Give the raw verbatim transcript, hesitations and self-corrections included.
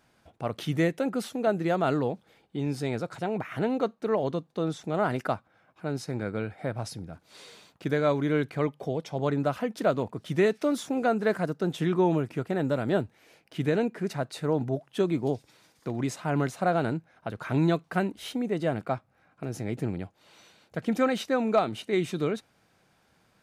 바로 기대했던 그 순간들이야말로 인생에서 가장 많은 것들을 얻었던 순간은 아닐까 하는 생각을 해봤습니다. 기대가 우리를 결코 저버린다 할지라도 그 기대했던 순간들에 가졌던 즐거움을 기억해낸다면 기대는 그 자체로 목적이고 또 우리 삶을 살아가는 아주 강력한 힘이 되지 않을까 하는 생각이 드는군요. 자, 김태원의 시대음감, 시대 이슈들